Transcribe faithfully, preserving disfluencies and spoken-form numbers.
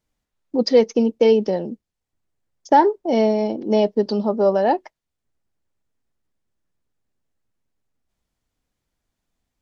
Bu tür etkinliklere gidiyorum. Sen e, ne yapıyordun hobi olarak?